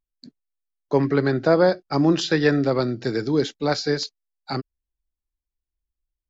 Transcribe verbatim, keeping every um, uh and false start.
Complementava amb un seient davanter de dues places amb